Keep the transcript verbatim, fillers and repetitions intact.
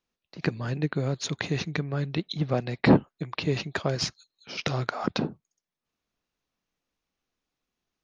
Die Gemeinde gehört zur Kirchengemeinde Ivanek im Kirchenkreis Stargard.